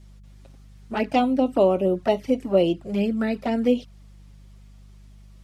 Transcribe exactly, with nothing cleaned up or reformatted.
Mae ganddo fo rywbeth i ddweud neu mae ganddi?